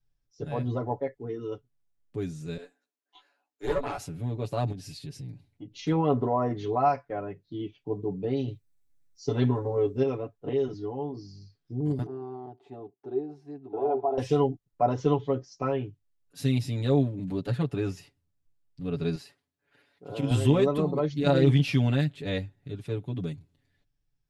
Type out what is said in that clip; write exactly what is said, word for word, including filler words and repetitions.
Você pode É, usar qualquer coisa. pois é. Era massa, viu? Eu gostava muito de assistir assim. E tinha um Android lá, cara, que ficou do bem. Você lembra o número dele? Era treze, onze, quinze. Ah, tinha o treze do Era mal. parecendo, parecendo um Frankenstein. Sim, sim, é o. Acho que é o treze. Número treze. Que tinha o É, ele era um dezoito Android e a, e o também. vinte e um, né? É, ele fez o cor do bem.